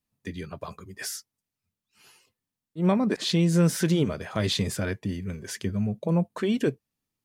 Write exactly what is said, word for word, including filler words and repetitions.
てるような番組です。今までシーズンスリーまで配信されているんですけども、このクイルっ